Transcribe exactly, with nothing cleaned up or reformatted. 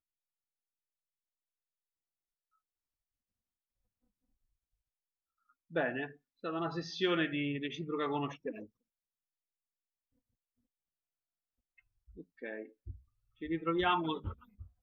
Bene, è stata una sessione di reciproca conoscenza. Ok, ci ritroviamo.